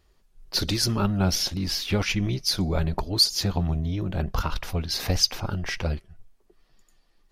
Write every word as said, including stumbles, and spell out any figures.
Zu diesem Anlass ließ Yoshimitsu eine große Zeremonie und ein prachtvolles Fest veranstalten.